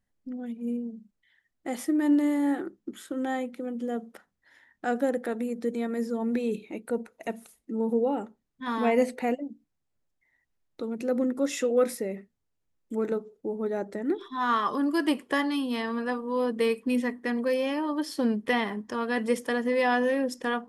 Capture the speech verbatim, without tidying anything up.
वही। ऐसे मैंने सुना है कि मतलब अगर कभी दुनिया में जोम्बी एक एप, वो हुआ, हाँ। वायरस फैले, तो मतलब उनको शोर से वो लोग वो हो जाते हैं ना। हाँ, उनको दिखता नहीं है, मतलब वो देख नहीं सकते, उनको ये है वो बस सुनते हैं, तो अगर जिस तरह से भी आवाज आई उस तरफ